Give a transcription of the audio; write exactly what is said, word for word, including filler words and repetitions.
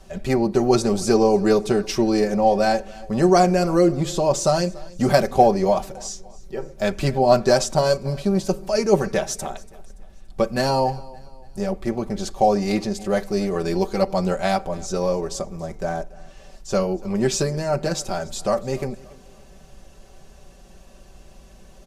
and people, there was no Zillow, Realtor, Trulia, and all that. When you're riding down the road and you saw a sign, you had to call the office. Yep. And people on desk time, and people used to fight over desk time. But now, you know, people can just call the agents directly, or they look it up on their app on Zillow or something like that. So when you're sitting there on desk time, start making